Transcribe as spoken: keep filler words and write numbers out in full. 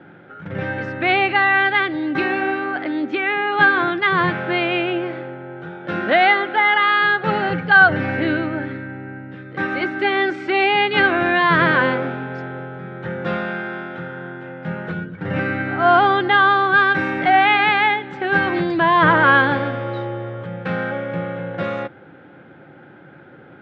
It's bigger than you, and you are not me. The length that I would go to, the distance in your eyes. Oh no, I've said too much.